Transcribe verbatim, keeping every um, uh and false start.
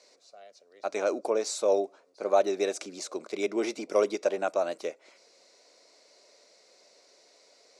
A tyhle úkoly jsou provádět vědecký výzkum, který je důležitý pro lidi tady na planetě.